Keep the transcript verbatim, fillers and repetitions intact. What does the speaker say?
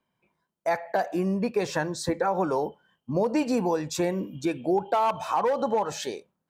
একটা ইন্ডিকেশন, সেটা হলো মোদিজি বলছেন যে গোটা ভারতবর্ষে